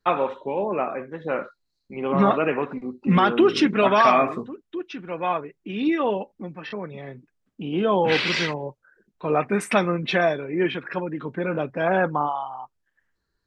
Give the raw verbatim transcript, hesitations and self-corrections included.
andavo a scuola e invece mi dovevano Ma, dare voti tutti ma tu ci a provavi, caso. tu, tu ci provavi. Io non facevo niente. Io proprio con la testa non c'ero. Io cercavo di copiare da te, ma